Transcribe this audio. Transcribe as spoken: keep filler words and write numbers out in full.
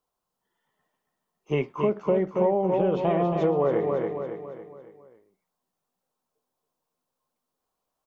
He quickly pulled his hands away.